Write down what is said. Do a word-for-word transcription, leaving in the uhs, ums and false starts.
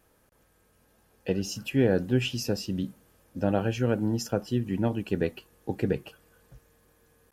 Elle est située à de Chisasibi, dans la région administrative du Nord-du-Québec, au Québec.